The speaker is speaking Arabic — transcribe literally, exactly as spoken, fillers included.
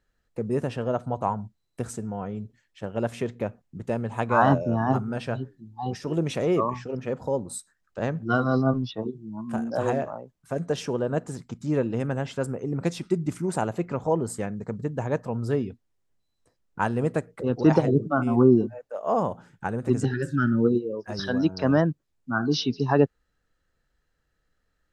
كانت بدايتها شغاله في مطعم تغسل مواعين، شغاله في شركه بتعمل حاجه عادي عادي مهمشه. عادي عادي. والشغل مش عيب، اه. الشغل مش عيب خالص. فاهم؟ لا لا لا، مش عيب يا ف- عم، ده فح- ايوه ايوه. فانت الشغلانات الكتيره اللي هي ملهاش لازمه، اللي ما كانتش بتدي فلوس على فكره خالص، يعني ده كانت بتدي حاجات رمزيه، علمتك هي بتدي واحد حاجات واثنين معنوية، وثلاثه. اه، علمتك بتدي ازاي حاجات تس- معنوية وبتخليك ايوه. كمان، معلش في حاجة